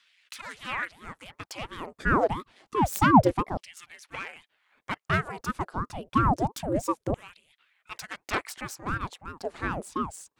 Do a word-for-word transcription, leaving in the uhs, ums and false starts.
To hear the Epitelian power, there's some difficulties in his way, but every difficulty gilded to his authority, and to the dexterous management of Hans Hesse,